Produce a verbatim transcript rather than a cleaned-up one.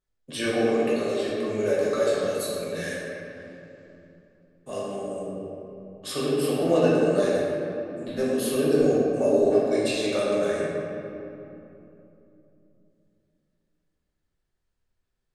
じゅうごふんとかにじゅっぷんぐらいで会社まで着くんで、あの、それ、そこまででもないのよ。でも、それでも、まあ、往復いちじかんぐらい。